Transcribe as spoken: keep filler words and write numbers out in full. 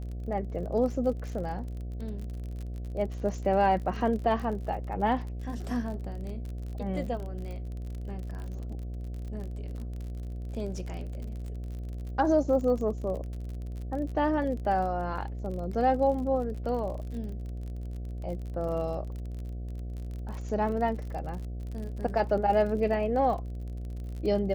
なんていうのオーソドックスなやつとしてはやっぱハンターハンターかな。ハンターハンターね言ってたもんね、うん、なんかあのなんていうの展示会みたいなやつ。あそうそうそうそうそうハンターハンターはそのドラゴンボールと、うん、えっとあスラムダンクかな、うんうん、とかと並ぶぐらいの読んで